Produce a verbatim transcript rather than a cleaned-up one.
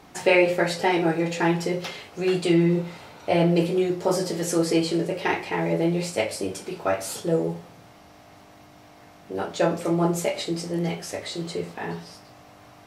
The very first time, or you're trying to redo, um, make a new positive association with the cat carrier, then your steps need to be quite slow. Not jump from one section to the next section too fast.